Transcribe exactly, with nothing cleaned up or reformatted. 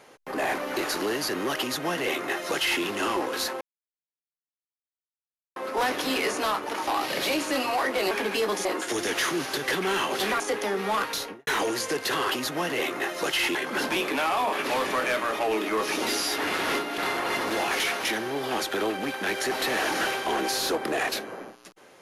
Now, it's Liz and Lucky's wedding, but she knows. Lucky is not the father. Jason Morgan is going to be able to... For the truth to come out. And not sit there and watch. Now is the time. He's wedding, but she... Speak now, or forever hold your peace. Watch General Hospital weeknights at ten on SoapNet.